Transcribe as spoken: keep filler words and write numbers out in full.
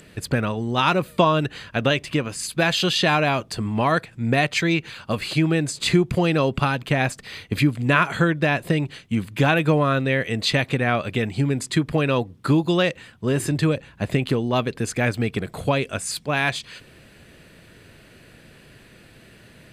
It's been a lot of fun. I'd like to give a special shout out to Mark Metry of Humans two point oh podcast. If you've not heard that thing, you've got to go on there and check it out. Again, Humans two point oh, Google it, listen to it. I think you'll love it. This guy's making a quite a splash.